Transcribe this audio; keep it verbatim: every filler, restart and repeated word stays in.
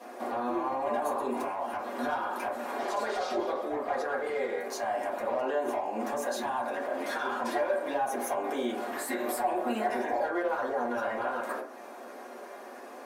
เป็นนักสกุลเต่าครับครับเขาไม่ตระกูลตระกูลไปใช่ไหมพี่ใช่ครับแต่ว่าเรื่องของทศชาติอะไรแบบนี้ผมใช้เวลาสิบสองปีสิบสองปีนะใช้เวลายาวนานมาก